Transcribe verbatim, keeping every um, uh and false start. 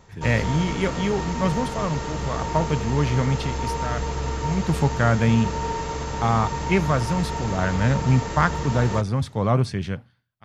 É, e, e, e eu, nós vamos falar um pouco, a pauta de hoje realmente está muito focada em a evasão escolar, né? O impacto da evasão escolar, ou seja,